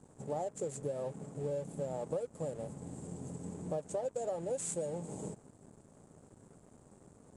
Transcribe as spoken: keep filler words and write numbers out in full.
latches go with uh, brake cleaner. I've tried that on this thing.